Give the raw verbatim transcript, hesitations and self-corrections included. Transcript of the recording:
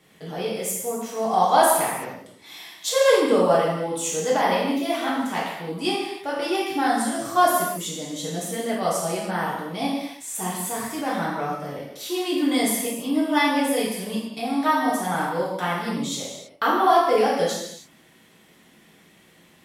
های اسپورت رو آغاز کرده بود. چرا این دوباره مد شده؟ برای اینکه هم تک‌خودیه و به یک منظور خاصی پوشیده میشه، مثل لباس‌های مردونه سرسختی به همراه داره. کی میدونست که این رنگ زیتونی اینقدر متنوع و غنی میشه؟ اما باید به یاد داشت